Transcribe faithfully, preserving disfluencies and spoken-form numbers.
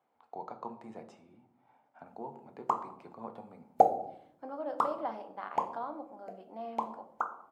của các công ty giải trí Hàn Quốc mà tiếp tục tìm kiếm cơ hội cho mình. Mình có được biết là hiện tại có một người Việt Nam cũng